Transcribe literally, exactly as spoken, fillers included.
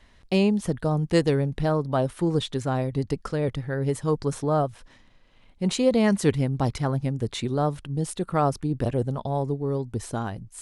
Ames had gone thither impelled by a foolish desire to declare to her his hopeless love, and she had answered him by telling him that she loved Mister Crosbie better than all the world besides.